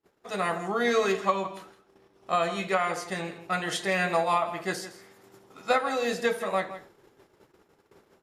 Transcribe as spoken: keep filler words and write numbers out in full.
And I really hope uh, you guys can understand a lot, because that really is different. Like